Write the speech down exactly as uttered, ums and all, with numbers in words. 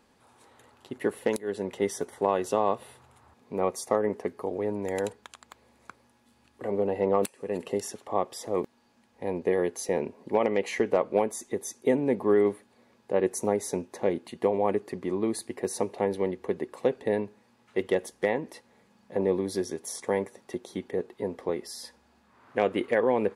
Keep your fingers in case it flies off. Now it's starting to go in there, but I'm going to hang on to it in case it pops out. And there it's in. You want to make sure that once it's in the groove, that it's nice and tight. You don't want it to be loose, because sometimes when you put the clip in, it gets bent and it loses its strength to keep it in place. Now the arrow on the